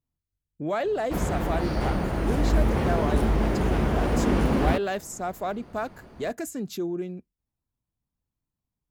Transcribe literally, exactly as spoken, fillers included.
Wildlife Safari Park wurin shaƙatawa ne a jihar Plateau. Wildlife Safari Park ya kasance wurin